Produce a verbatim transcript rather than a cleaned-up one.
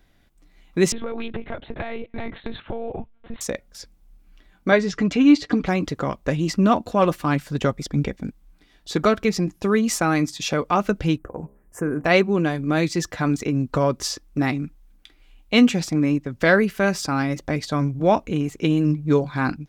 This is where we pick up today in Exodus four to six. Moses continues to complain to God that he's not qualified for the job he's been given. So God gives him three signs to show other people so that they will know Moses comes in God's name. Interestingly, the very first sign is based on what is in your hand.